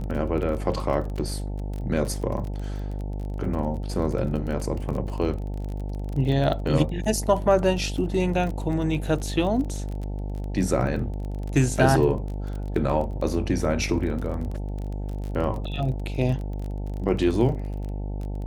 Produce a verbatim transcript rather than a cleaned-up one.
Ja, weil der Vertrag bis März war. Genau, beziehungsweise Ende März, Anfang April. Ja, Ja, wie heißt nochmal dein Studiengang? Kommunikations? Design. Design. Also, genau, also Designstudiengang. Ja. Okay. Bei dir so?